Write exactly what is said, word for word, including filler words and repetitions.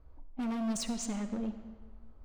and I miss her sadly.